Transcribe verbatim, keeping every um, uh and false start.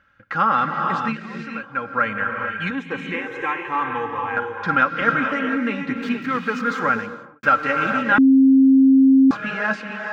Com is the ultimate no-brainer. Use the Stamps dot com mobile app to mail everything you need to keep your business running. It's up to eighty-nine P S